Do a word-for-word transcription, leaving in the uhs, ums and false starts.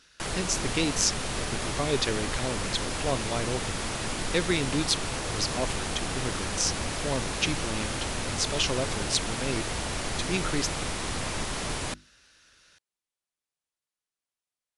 Hence the gates of the proprietary colonies were flung wide open. Every inducement was offered to immigrants in the form of cheap land, and special efforts were made to increase